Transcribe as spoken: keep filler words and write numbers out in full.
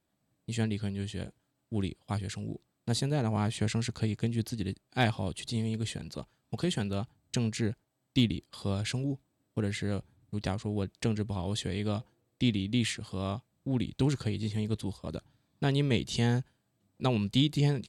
你选理科你就学物理、化学、生物。那现在的话，学生是可以根据自己的爱好去进行一个选择，我可以选择政治、地理和生物，或者是如假如说我政治不好，我学一个地理、历史和物理都是可以进行一个组合的。那你每天，那我们第一天